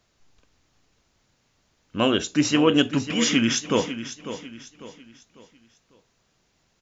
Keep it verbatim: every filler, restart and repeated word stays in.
малыш ты сегодня тупишь или что